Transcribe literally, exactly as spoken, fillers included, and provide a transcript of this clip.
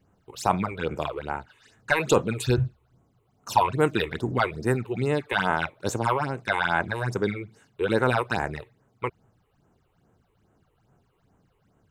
ซ้ำเดิมตลอดเวลาการจดบันทึกของที่มันเปลี่ยนไปทุกวันอย่างเช่นภูมิอากาศสภาวะอากาศน่าจะเป็นหรืออะไรก็แล้วแต่เนี่ย